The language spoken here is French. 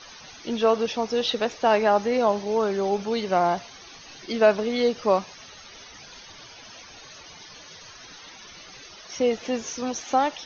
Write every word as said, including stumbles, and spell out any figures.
une genre de chanteuse, je sais pas si t'as regardé, en gros le robot il va il va vriller quoi. C'est saison cinq,